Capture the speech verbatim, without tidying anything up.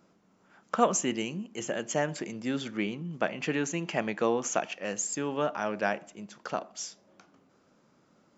cloud seeding is an attempt to induce rain by introducing chemicals such as silver iodide into clouds